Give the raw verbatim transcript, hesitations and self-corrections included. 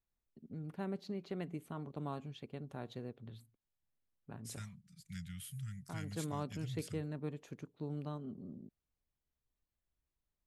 Hmm, Fermaçını içemediysen burada macun şekerini tercih edebilirsin bence. Sen ne diyorsun? Hangi Bence termoçunu macun yedin mi sen? şekerine böyle çocukluğumdan